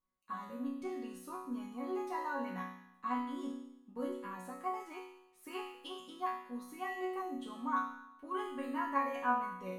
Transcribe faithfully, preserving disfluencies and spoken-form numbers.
ᱟᱞᱮ ᱢᱤᱫᱴᱟᱝ ᱨᱤᱥᱳᱨᱴ ᱧᱮᱧᱮᱞ ᱞᱮ ᱪᱟᱞᱟᱣ ᱞᱮᱱᱟ ᱟᱨ ᱤᱧ ᱵᱟᱹᱧ ᱟᱸᱥ ᱟᱠᱟᱱᱟ ᱡᱮ ᱥᱮᱯᱷ ᱤᱧ ᱤᱧᱟᱹᱜ ᱠᱩᱥᱤᱭᱟᱱ ᱞᱮᱠᱟᱱ ᱡᱚᱢᱟᱜ ᱯᱩᱨᱟᱹᱧ ᱵᱮᱱᱟᱣ ᱫᱟᱲᱮᱭᱟᱜᱼᱟ ᱢᱮᱱᱛᱮ।